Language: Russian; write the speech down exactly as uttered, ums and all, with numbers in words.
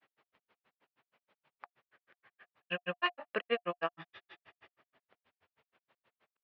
Живая природа.